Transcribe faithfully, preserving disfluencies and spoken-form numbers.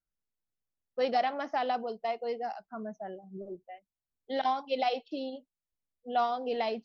कोई गरम मसाला बोलता है, कोई ग- अक्खा मसाला बोलता है। लौंग इलायची, लौंग इलायची